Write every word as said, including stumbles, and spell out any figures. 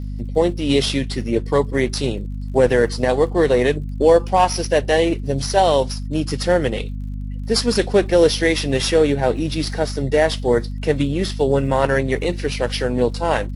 and point the issue to the appropriate team, whether it's network-related or a process that they themselves need to terminate. This was a quick illustration to show you how E G's custom dashboards can be useful when monitoring your infrastructure in real time.